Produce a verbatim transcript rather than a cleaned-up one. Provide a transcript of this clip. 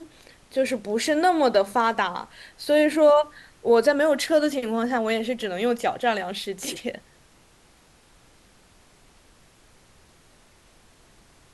就是不是那么的发达，所以说我在没有车的情况下，我也是只能用脚丈量世界。